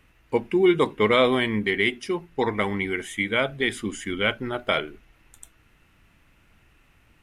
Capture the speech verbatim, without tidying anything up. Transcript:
Obtuvo el doctorado en Derecho por la Universidad de su ciudad natal.